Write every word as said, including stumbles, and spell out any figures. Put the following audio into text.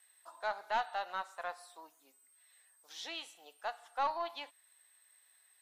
когда-то нас рассудит. В жизни, как в колоде